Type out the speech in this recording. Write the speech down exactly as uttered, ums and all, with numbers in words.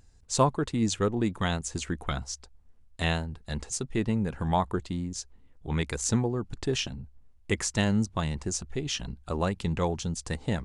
Socrates readily grants his request, and, anticipating that Hermocrates will make a similar petition, extends by anticipation a like indulgence to him